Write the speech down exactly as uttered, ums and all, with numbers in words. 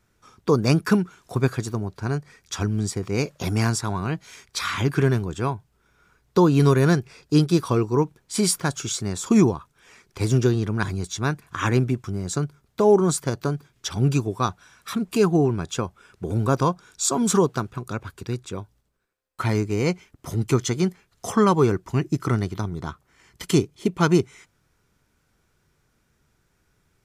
또 냉큼 고백하지도 못하는 젊은 세대의 애매한 상황을 잘 그려낸 거죠. 또 이 노래는 인기 걸그룹 시스타 출신의 소유와 대중적인 이름은 아니었지만 알앤비 분야에선 떠오르는 스타였던 정기고가 함께 호흡을 맞춰 뭔가 더 썸스러웠다는 평가를 받기도 했죠. 가요계의 본격적인 콜라보 열풍을 이끌어내기도 합니다. 특히 힙합이